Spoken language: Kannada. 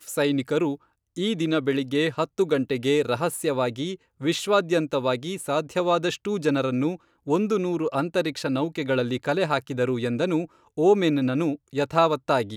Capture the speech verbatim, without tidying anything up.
ಸೈನಿಕರು ಈ ದಿನ ಬೆಳಿಗ್ಗೆ ಹತ್ತು ಗಂಟೆಗೆ ರಹಸ್ಯವಾಗಿ ವಿಶ್ವಾದ್ಯಂತವಾಗಿ ಸಾಧ್ಯವಾದಷ್ಟೂ ಜನರನ್ನು ಒಂದು ನೂರು ಅಂತರಿಕ್ಷ ನೌಕೆಗಳಲ್ಲಿ ಕಲೆಹಾಕಿದರು ಎಂದನು ಓಮೆನ್‌ನನು ಯಥಾವತ್ತಾಗಿ